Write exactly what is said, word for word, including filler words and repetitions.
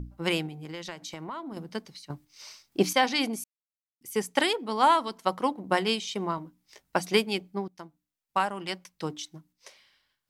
времени, лежачая мама, и вот это все. И вся жизнь сестры была вот вокруг болеющей мамы. Последние, ну, там, пару лет точно.